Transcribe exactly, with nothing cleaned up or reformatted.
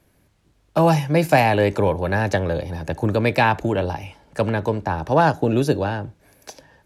โอ้ยไม่แฟร์เลยโกรธหัวหน้าจังเลยนะแต่คุณก็ไม่กล้าพูดอะไรก้มหน้าก้มตาเพราะว่าคุณรู้สึกว่า